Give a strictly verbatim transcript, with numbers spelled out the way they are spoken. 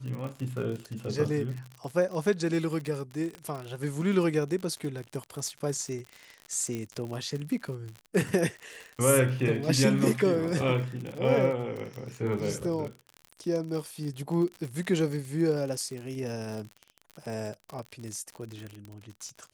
Dis-moi si ça, si ça t'a J'allais, plu. en fait, en fait, j'allais le regarder. Enfin, j'avais voulu le regarder parce que l'acteur principal, c'est, c'est Thomas Shelby quand même. Ouais, C'est qui est Thomas Cillian Shelby quand Murphy. Ouais, même. ouais, Cillian- ouais, Ouais, ouais, ouais, ouais, ouais, c'est vrai, ouais, justement. ouais. Cillian Murphy. Du coup, vu que j'avais vu euh, la série. Euh, euh, ah, punaise, c'était quoi déjà le nom, le titre?